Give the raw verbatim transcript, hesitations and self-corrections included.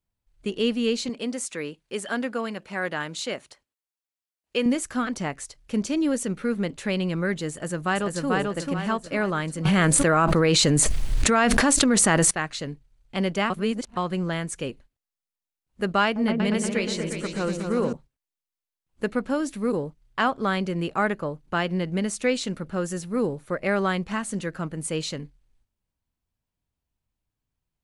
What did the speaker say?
The aviation industry is undergoing a paradigm shift. In this context, continuous improvement training emerges as a vital as a tool vital that can help airlines enhance their operations, drive customer satisfaction, and adapt to the evolving landscape. The Biden administration's proposed rule. The proposed rule, outlined in the article, Biden administration proposes rule for airline passenger compensation,